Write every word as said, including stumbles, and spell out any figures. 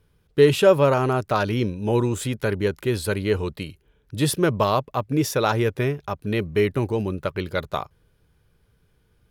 پیشہ ورانہ تعلیم موروثی تربیت کے ذریعے ہوتی جس میں باپ اپنی صلاحیتیں اپنے بیٹوں کو منتقل کرتا۔